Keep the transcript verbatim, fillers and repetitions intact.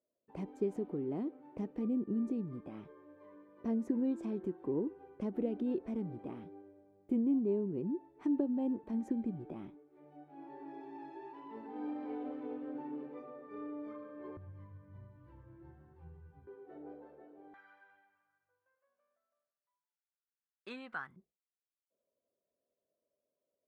답지에서 골라 답하는 문제입니다. 방송을 잘 듣고 답을 하기 바랍니다. 듣는 내용은 한 번만 방송됩니다. 일 번